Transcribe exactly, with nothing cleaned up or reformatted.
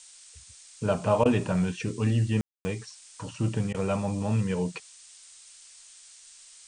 La parole est à Monsieur Olivier Marleix, pour soutenir l'amendement numéro quatre.